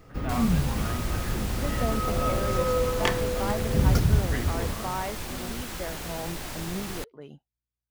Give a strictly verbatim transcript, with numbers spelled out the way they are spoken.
areas affected by the typhoon are advised to leave their homes immediately.